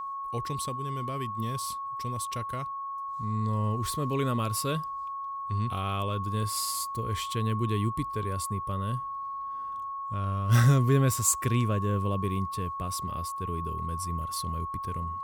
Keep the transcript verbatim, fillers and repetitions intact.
O čom sa budeme baviť dnes? Čo nás čaká? No, už sme boli na Marse, uh-huh. ale dnes to ešte nebude Jupiter, jasný pane. Uh, budeme sa skrývať v labyrinte pásma asteroidov medzi Marsom a Jupiterom.